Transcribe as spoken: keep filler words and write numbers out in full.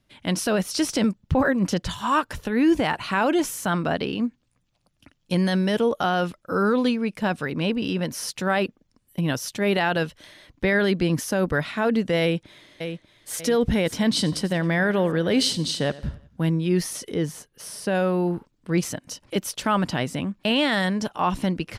And so it's just important to talk through that. How does somebody in the middle of early recovery, maybe even straight, you know, straight out of barely being sober, how do they still pay attention to their marital relationship when use is so recent? It's traumatizing and often becomes